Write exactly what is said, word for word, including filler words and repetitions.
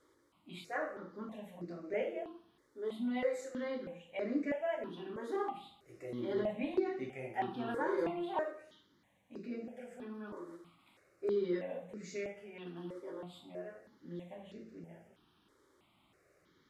E estava no contrafrontão da ilha, mas não eram sobreiros, eram carvalhos, eram umas árvores. Ele havia aquelas árvores. E quem contrafrontão o meu nome. E uh, puxei aqui a mão daquela senhora, mas aquela gente punhava.